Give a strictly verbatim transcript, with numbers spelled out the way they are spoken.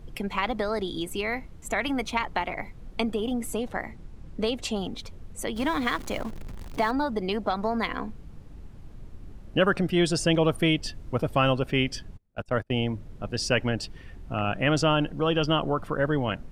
compatibility easier, starting the chat better, and dating safer. They've changed, so you don't have to. Download the new Bumble now. Never confuse a single defeat with a final defeat. That's our theme of this segment. Uh, Amazon really does not work for everyone.